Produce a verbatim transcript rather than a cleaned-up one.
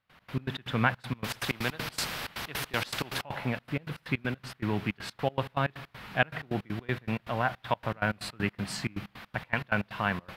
limited to a maximum of three minutes. If they are still talking at the end of three minutes, they will be disqualified. Erica will be waving a laptop around so they can see a countdown timer